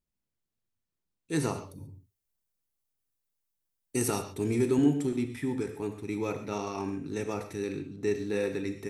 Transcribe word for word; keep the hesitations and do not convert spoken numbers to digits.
Esatto. Esatto, mi vedo molto di più per quanto riguarda mm, le parti del- del- dell'interno